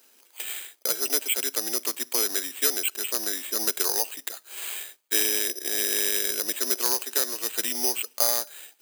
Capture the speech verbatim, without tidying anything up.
Es necesario también otro tipo de mediciones, que es la medición meteorológica. Eh, eh, la medición meteorológica nos referimos a